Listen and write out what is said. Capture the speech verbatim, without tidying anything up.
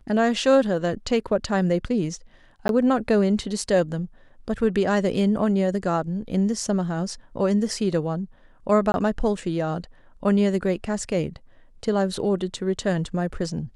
and I assured her that, take what time they pleased, I would not go in to disturb them, but would be either in or near the garden, in this summer-house, or in the cedar one, or about my poultry-yard, or near the great cascade, till I was ordered to return to my prison.